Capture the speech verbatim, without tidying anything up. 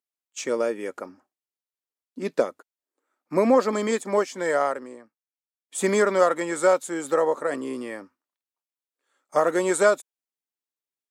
человеком. Итак, мы можем иметь мощные армии, Всемирную организацию здравоохранения, организацию